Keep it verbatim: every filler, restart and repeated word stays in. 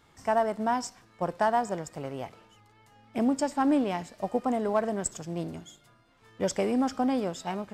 cada vez más portadas de los telediarios. En muchas familias ocupan el lugar de nuestros niños. Los que vivimos con ellos sabemos que